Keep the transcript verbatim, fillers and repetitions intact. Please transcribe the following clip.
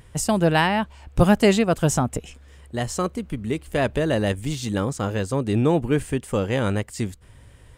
de l'air, protégez votre santé. La santé publique fait appel à la vigilance en raison des nombreux feux de forêt en activité.